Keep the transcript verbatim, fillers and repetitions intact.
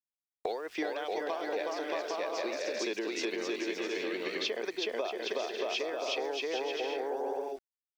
Or if you're an Apple Podcast, please consider share the good share, share, share, share, share.